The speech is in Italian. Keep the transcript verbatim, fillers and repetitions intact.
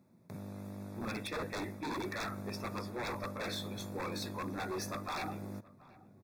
Una ricerca empirica è stata svolta presso le scuole secondarie statali.